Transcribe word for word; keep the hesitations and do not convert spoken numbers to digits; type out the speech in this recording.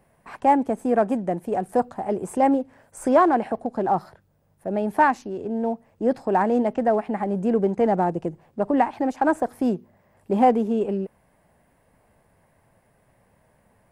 أحكام كثيرة جدا في الفقه الإسلامي صيانة لحقوق الآخر، فما ينفعش إنه يدخل علينا كده وإحنا هنديله بنتنا بعد كده، يبقى كل إحنا مش هنثق فيه لهذه